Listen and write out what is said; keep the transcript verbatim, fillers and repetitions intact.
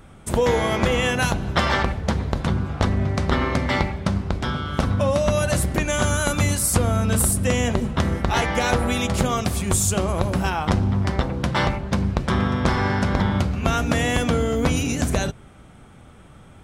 For a minute. Oh, there's been a misunderstanding. I got really confused somehow. My memories got